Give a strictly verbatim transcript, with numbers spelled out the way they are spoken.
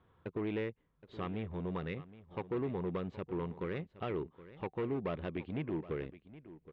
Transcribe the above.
কৰিলে স্বামী হনুমানে সকলো মনোবাঞ্ছা পূৰণ কৰে আৰু সকলো বাধা বিঘিনি দূৰ কৰে।